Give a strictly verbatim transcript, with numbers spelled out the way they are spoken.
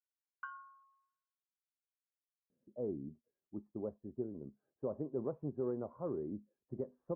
aid which the West is giving them. So I think the Russians are in a hurry to get some